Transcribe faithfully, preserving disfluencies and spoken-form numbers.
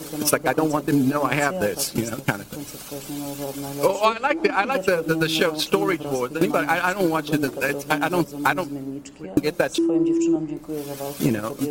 It's like I don't want them to know I have this, you know, kind of thing. Oh, I like the I like the the, the show Storyboard. Anybody? I, I don't watch it. I, I don't I don't get that. You know.